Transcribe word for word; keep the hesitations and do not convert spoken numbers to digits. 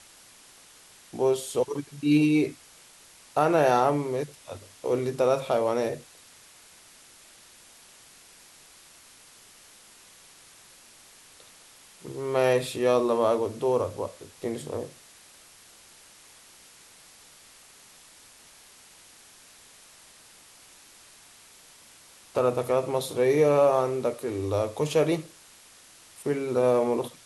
بص قول لي. انا يا عم اسأل، قول لي ثلاث حيوانات. ماشي يلا بقى، قول دورك بقى، اديني سؤال. ثلاث أكلات مصرية، عندك الكشري، في الملوخية،